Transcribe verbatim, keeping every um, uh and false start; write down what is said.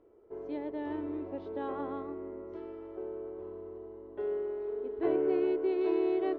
jedem Verstand. Jetzt weiss ich dir